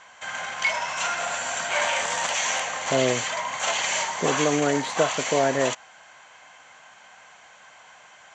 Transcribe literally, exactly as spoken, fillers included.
Oh, good long range stuff required here.